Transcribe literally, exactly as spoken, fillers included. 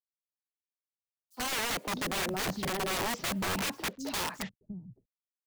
All right, thank you very much. And uh, listen, we have to talk